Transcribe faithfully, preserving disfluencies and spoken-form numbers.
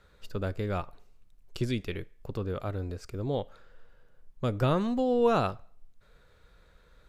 人だけが気づいてることではあるんですけども、まあ、願望は